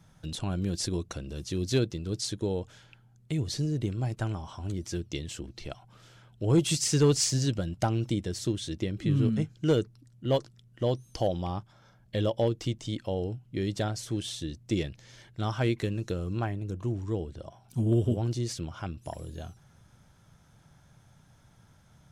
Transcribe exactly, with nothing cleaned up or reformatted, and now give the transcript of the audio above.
从来没有吃过肯德基，我只有顶多吃过，哎，我甚至连麦当劳好像也只有点薯条。我会去吃都吃日本当地的素食店，譬如说，哎、嗯，乐 Lot Lotto 吗 ？L O T T O 有一家素食店，然后还有一个那个卖那个鹿肉的哦，哦我忘记是什么汉堡了这样。